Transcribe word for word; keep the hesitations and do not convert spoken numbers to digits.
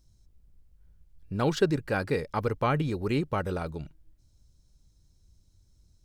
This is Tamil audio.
நௌஷதிற்காக அவர் பாடிய ஒரே பாடலாகும்.